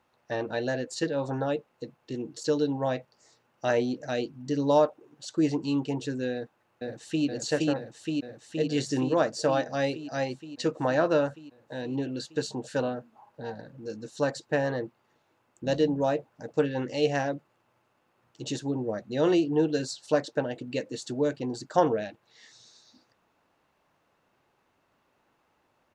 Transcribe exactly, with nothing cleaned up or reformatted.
and I let it sit overnight. It didn't, still didn't write. I I did a lot squeezing ink into the uh, feed, et cetera. Feed, feed, it just didn't write. So I I, I took my other uh, Nautilus piston filler, uh, the the Flex pen, and that didn't write. I put it in Ahab. It just wouldn't write. The only Nautilus Flex pen I could get this to work in is the Conrad.